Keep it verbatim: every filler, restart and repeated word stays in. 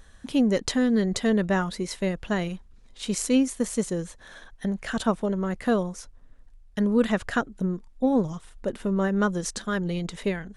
Thinking that turn and turn about is fair play, she seized the scissors and cut off one of my curls, and would have cut them all off but for my mother's timely interference.